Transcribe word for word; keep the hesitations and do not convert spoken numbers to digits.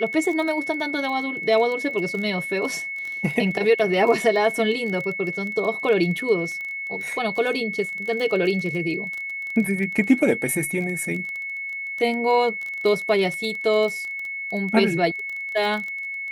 los peces no me gustan tanto de agua, dul- de agua dulce porque son medio feos. En cambio, los de agua salada son lindos, pues porque son todos colorinchudos. O, bueno, colorinches, depende de colorinches, les digo. ¿De- de ¿Qué tipo de peces tienes ahí? Tengo dos payasitos, un pez Al- ballesta,